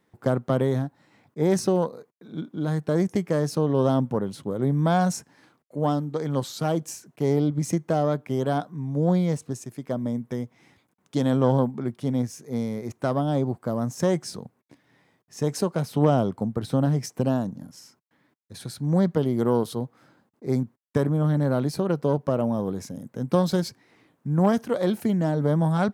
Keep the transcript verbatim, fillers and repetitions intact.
buscar pareja. Eso, las estadísticas eso lo dan por el suelo. Y más cuando en los sites que él visitaba, que era muy específicamente quienes, los, quienes eh, estaban ahí buscaban sexo. Sexo casual con personas extrañas. Eso es muy peligroso en términos generales y sobre todo para un adolescente. Entonces, nuestro, el final, vemos al